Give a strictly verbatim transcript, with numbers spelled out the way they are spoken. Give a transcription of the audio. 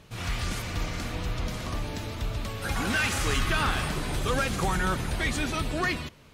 Nicely done! The red corner faces a great